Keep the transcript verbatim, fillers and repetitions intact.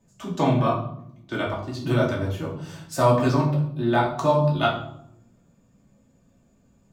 tout en bas de la partie de la tablature, ça représente la corde La.